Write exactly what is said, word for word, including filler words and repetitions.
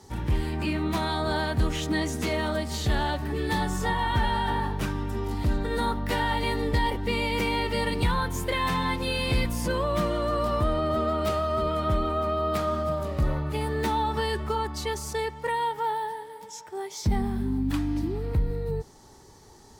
И малодушно сделать шаг назад, но календарь перевернет страницу, и Новый год часы провозгласят.